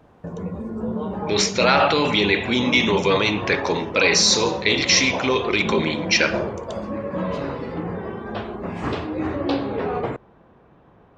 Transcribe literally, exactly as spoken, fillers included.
Lo strato viene quindi nuovamente compresso e il ciclo ricomincia.